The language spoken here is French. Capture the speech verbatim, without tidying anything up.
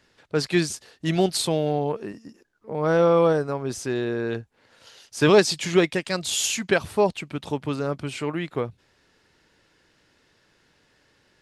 Parce que s- il monte son. Ouais, ouais, ouais, non, mais c'est. C'est vrai, si tu joues avec quelqu'un de super fort, tu peux te reposer un peu sur lui, quoi.